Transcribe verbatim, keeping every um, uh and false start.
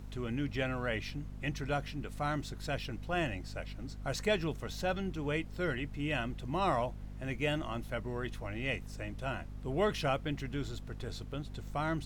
to a New Generation Introduction to Farm Succession Planning sessions are scheduled for seven to eight thirty p.m. tomorrow and again on February twenty-eighth, same time. The workshop introduces participants to farm